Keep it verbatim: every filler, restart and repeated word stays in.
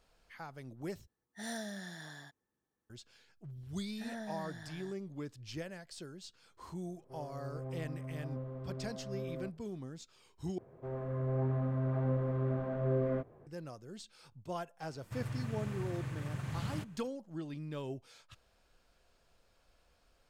having with we are dealing with Gen Xers who are and and potentially even boomers who than others, but as a fifty-one year old man, I don't really know